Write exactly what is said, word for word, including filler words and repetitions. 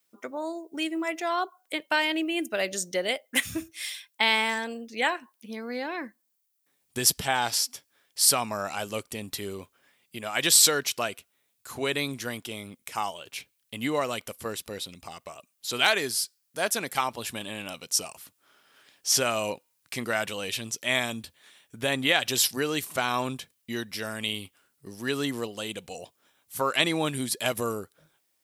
comfortable leaving my job it, by any means, but I just did it. And yeah, here we are. This past summer, I looked into, you know, I just searched like quitting drinking college, and you are like the first person to pop up. So that is, that's an accomplishment in and of itself. So congratulations. And then, yeah, just really found your journey really relatable for anyone who's ever